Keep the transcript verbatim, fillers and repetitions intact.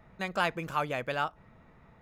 นั่นกลายเป็นข่าวใหญ่ไปแล้ว